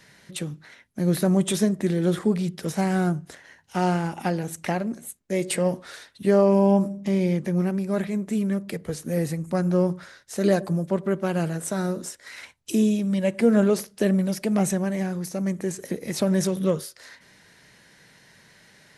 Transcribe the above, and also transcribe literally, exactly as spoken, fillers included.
Mucho. Me gusta mucho sentirle los juguitos a, a, a las carnes. De hecho, yo eh, tengo un amigo argentino que pues de vez en cuando se le da como por preparar asados. Y mira que uno de los términos que más se maneja justamente es- eh, son esos dos.